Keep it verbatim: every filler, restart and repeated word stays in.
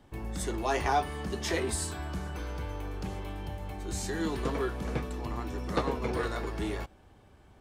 So do I have the chase? So serial number to one hundred, but I don't know where that would be at.